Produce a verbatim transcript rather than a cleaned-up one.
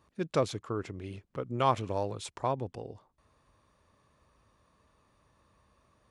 It does occur to me, but not at all as probable.